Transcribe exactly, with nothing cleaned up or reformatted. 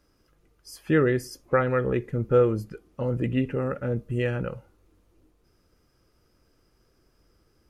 Spheeris primarily composed on the guitar and piano.